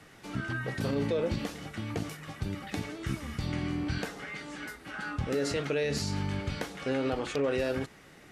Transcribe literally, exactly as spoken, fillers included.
los conductores. La idea siempre es tener la mayor variedad de música.